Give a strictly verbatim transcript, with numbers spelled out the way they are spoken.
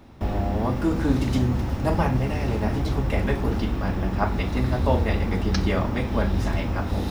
อ๋อก็คือจริงๆน้ำมันไม่ได้เลยนะจริงๆคนแก่ไม่ควรกินมันนะครับอย่างเช่นข้าวต้มเนี่ยอย่างกระเทียมเจียวไม่ควรใส่ครับผม